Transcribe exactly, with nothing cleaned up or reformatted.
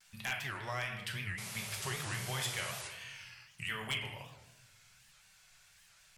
after your line between your before you can ring Boy Scout, you're a Weeble.